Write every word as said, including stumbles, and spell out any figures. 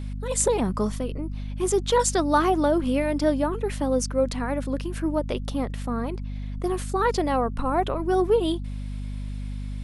I say, Uncle Phaeton, is it just to lie low here until yonder fellows grow tired of looking for what they can't find, then a flight on our part, or will we—